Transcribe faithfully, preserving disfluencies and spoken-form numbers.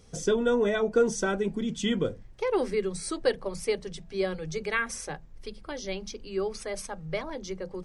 ação não é alcançada em Curitiba. Quer ouvir um super concerto de piano de graça? Fique com a gente e ouça essa bela dica cultural.